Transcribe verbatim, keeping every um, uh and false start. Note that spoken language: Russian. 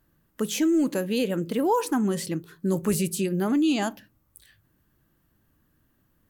Почему-то верим тревожным мыслям, но позитивным нет.